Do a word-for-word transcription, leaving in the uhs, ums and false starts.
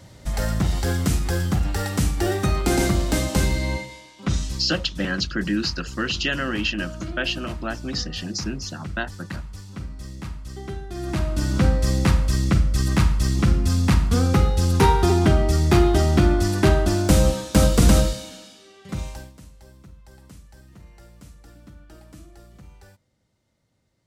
Such bands produced the first generation of professional black musicians in South Africa.